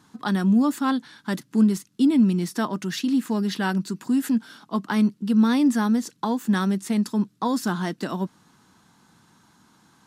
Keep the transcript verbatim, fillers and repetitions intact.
An Amur-Fall hat Bundesinnenminister Otto Schily vorgeschlagen, zu prüfen, ob ein gemeinsames Aufnahmezentrum außerhalb der Europäischen